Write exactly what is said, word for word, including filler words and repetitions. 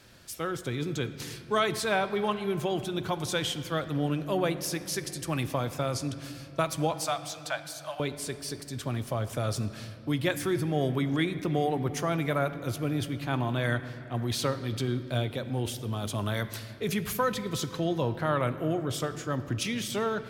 It's Thursday, isn't it? Right, uh, we want you involved in the conversation throughout the morning. oh eight six, six oh, twenty-five thousand. That's WhatsApps and texts. oh eight six, six oh, twenty-five thousand. We get through them all, we read them all, and we're trying to get out as many as we can on air, and we certainly do uh, get most of them out on air. If you prefer to give us a call, though, Caroline Orr, researcher and producer,